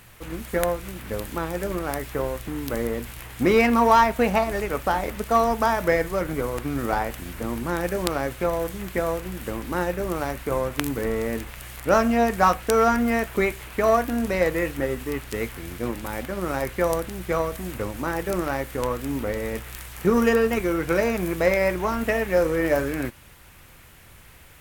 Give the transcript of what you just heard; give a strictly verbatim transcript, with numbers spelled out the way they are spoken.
The my don't like short bed. Me and my wife we had a little fight because my bed wasn't short and right. Don't my don't like short and short. Don't my don't like short bed. Run your doctor, run your quick. Short bed is made me sick. Don't my don't like short and short. Don't my don't like short bed. Two little niggers laying in bed, one turned over the other.